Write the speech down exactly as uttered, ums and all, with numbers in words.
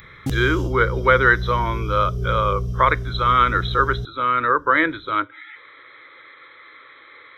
do, whether it's on the uh, product design or service design or brand design.